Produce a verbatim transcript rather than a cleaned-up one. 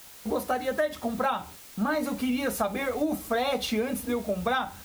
Gostaria até de comprar, mas eu queria saber o frete antes de eu comprar.